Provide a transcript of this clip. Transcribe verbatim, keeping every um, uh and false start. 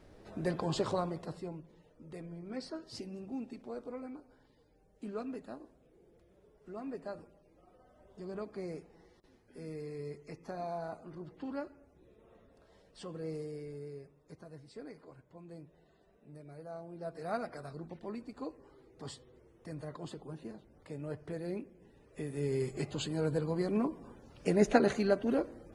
del Consejo de Administración de mi mesa sin ningún tipo de problema y lo han vetado. Lo han vetado. Yo creo que eh, esta ruptura sobre estas decisiones que corresponden de manera unilateral a cada grupo político, pues tendrá consecuencias que no esperen eh, de estos señores del Gobierno en esta legislatura